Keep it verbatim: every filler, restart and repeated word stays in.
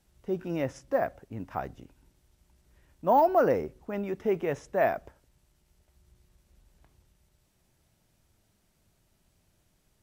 taking a step in Taiji. Normally, when you take a step,